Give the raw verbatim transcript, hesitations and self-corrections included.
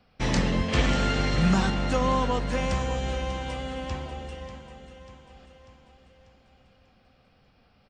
맛도 못해